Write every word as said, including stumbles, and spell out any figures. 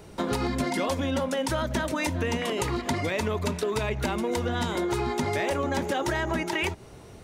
Yo vi los Mendoza fuiste, bueno con tu gaita muda, pero una sabré muy triste.